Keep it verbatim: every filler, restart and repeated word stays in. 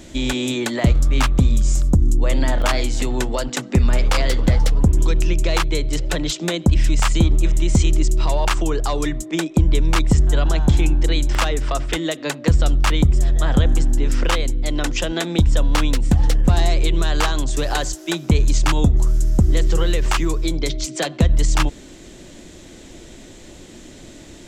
Like babies, when I rise, you will want to be my elder. Godly guided, this punishment if you sin. If this heat is powerful, I will be in the mix. Drama King three five, I feel like I got some tricks. My rap is different and I'm tryna make some wings. Fire in my lungs, where I speak there is smoke. Let's roll a few in the streets, I got the smoke.